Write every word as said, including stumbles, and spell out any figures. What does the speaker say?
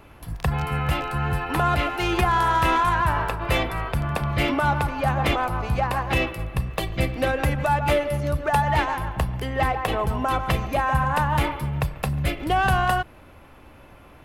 Mafia, mafia, mafia. No live against your brother like no mafia. No.